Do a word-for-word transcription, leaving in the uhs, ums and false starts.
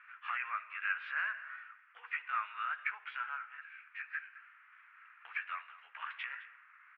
hayvan girerse o fidanlığa çok zarar verir. Çünkü o fidanlık, o bahçe